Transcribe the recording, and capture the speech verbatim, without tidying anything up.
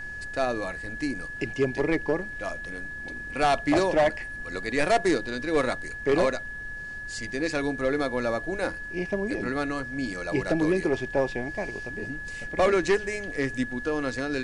Estado argentino. En tiempo récord. Claro, te lo, rápido. Lo querías rápido, te lo entrego rápido. Pero, ahora, si tenés algún problema con la vacuna, está muy bien. El problema no es mío, laboratorio. Y está muy bien que los estados se hagan cargo también. Uh-huh. Pablo Yeldin es diputado nacional del